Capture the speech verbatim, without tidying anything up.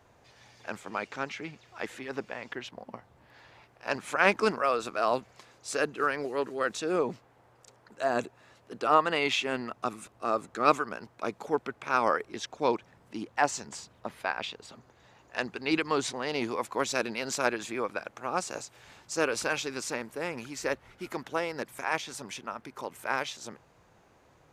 And for my country, I fear the bankers more. And Franklin Roosevelt said during World War Two that the domination of, of government by corporate power is, quote, the essence of fascism. And Benito Mussolini, who of course had an insider's view of that process, said essentially the same thing. He said, he complained that fascism should not be called fascism.